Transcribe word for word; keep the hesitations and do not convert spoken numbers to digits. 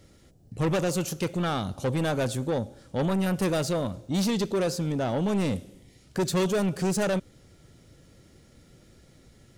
벌 받아서 죽겠구나 겁이 나가지고 어머니한테 가서 이실직고를 했습니다. 어머니, 그 저주한 그 사람